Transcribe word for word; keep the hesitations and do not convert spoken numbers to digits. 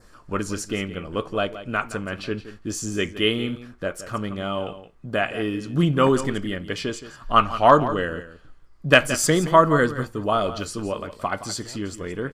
What is this game going to look like? Not to mention, this is a game that's coming out that is, we know is going to be ambitious on hardware. That's the same hardware as Breath of the Wild, just what, like five to six years later.